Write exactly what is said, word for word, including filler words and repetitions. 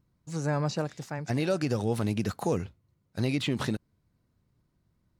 וזה ממש על הכתפיים. אני לא אגיד הרוב, אני אגיד הכל. אני אגיד שמבחינת